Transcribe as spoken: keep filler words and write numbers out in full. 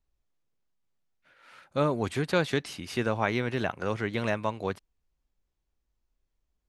呃，我觉得教学体系的话，因为这两个都是英联邦国家。